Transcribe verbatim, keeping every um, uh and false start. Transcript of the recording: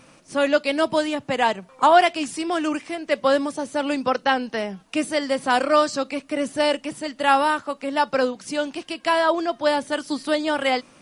Soy lo que no podía esperar. Ahora que hicimos lo urgente, podemos hacer lo importante, que es el desarrollo, que es crecer, que es el trabajo, que es la producción, que es que cada uno pueda hacer su sueño real.